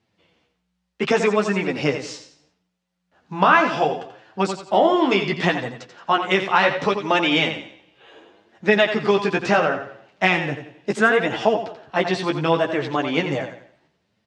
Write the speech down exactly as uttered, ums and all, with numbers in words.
because it wasn't even his. My hope was only dependent on if I had put money in. Then I could go to the teller, and it's not even hope. I just would know that there's money in there.